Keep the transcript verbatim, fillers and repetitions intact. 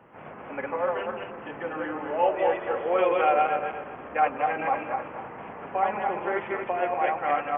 And the carbon is going to remove all the extra oil out of it, down nine microns. The final filtration, five microns.